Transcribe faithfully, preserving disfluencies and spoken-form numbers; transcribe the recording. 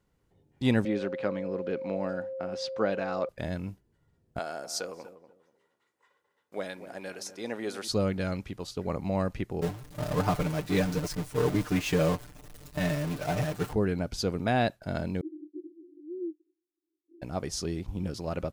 the interviews are becoming a little bit more uh, spread out, and uh, so when I noticed that the interviews were slowing down, people still wanted more. People uh, were hopping in my D Ms asking for a weekly show, and I had recorded an episode with Matt, uh, new, and obviously he knows a lot about